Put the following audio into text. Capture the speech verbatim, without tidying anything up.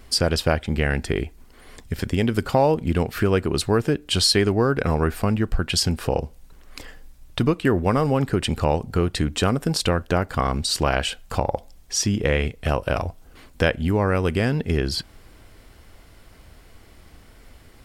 satisfaction guarantee. If at the end of the call you don't feel like it was worth it, just say the word and I'll refund your purchase in full. To book your one-on-one coaching call, go to jonathanstark.com slash call, C A L L. That U R L again is